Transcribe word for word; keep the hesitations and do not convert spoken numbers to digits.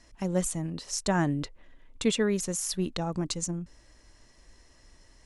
I listened, stunned, to Teresa's sweet dogmatism.